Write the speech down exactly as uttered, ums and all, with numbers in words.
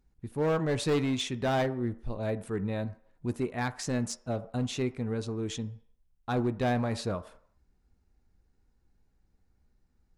Before Mercedes should die, replied Ferdinand, with the accents of unshaken resolution, I would die myself.